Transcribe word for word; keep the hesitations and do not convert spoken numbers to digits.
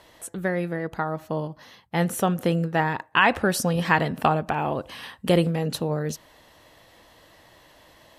It's very, very powerful and something that I personally hadn't thought about, getting mentors.